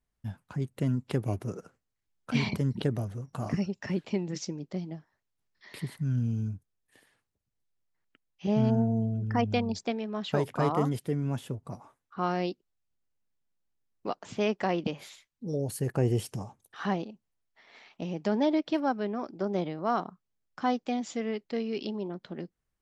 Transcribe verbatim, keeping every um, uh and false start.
ね回転ケバブ。回転ケバブか。回回転寿司みたいな。きうん、へうーえ、回転にん。してみましょう回、回転か。にしてみましょうか。はい。わ、正解です。おー、正解でした。はい。えードネルケバブのドネルは回転するという意味のトル